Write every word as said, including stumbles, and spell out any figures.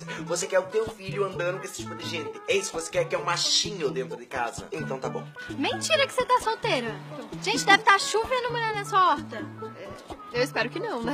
Você quer o teu filho andando com esse tipo de gente. É isso que você quer, que é um machinho dentro de casa. Então tá bom. Mentira que você tá solteira. Gente, deve estar chovendo mulher nessa horta. Eu espero que não, né?